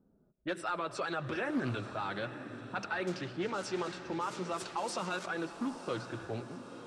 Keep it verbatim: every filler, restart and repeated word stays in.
Jetzt aber zu einer brennenden Frage. Hat eigentlich jemals jemand Tomatensaft außerhalb eines Flugzeugs getrunken?